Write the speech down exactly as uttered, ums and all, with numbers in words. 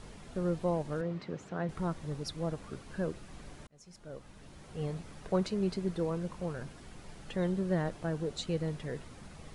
the revolver into a side pocket of his waterproof coat as he spoke, and, pointing me to the door in the corner, turned to that by which he had entered.